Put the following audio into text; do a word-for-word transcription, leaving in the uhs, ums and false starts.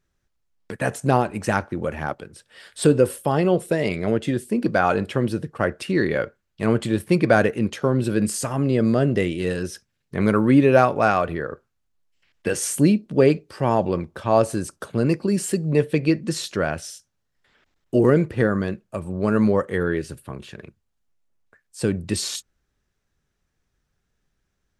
But that's not exactly what happens. So the final thing I want you to think about in terms of the criteria, and I want you to think about it in terms of Insomnia Monday is, I'm going to read it out loud here. The sleep-wake problem causes clinically significant distress or impairment of one or more areas of functioning. So dis